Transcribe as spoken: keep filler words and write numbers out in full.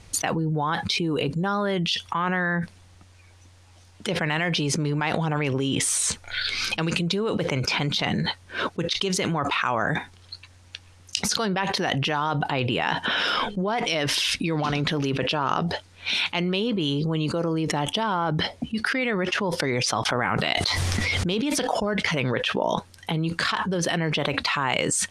that we want to acknowledge, honor, different energies we might want to release. And we can do it with intention, which gives it more power. It's going back to that job idea. What if you're wanting to leave a job? And maybe when you go to leave that job, you create a ritual for yourself around it. Maybe it's a cord cutting ritual, and you cut those energetic ties